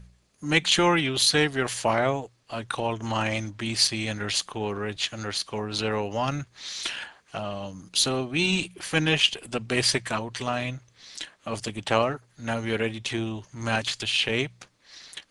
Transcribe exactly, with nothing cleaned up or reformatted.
Make sure you save your file. I called mine bc underscore rich underscore zero one. Um, so we finished the basic outline of the guitar. Now we are ready to match the shape.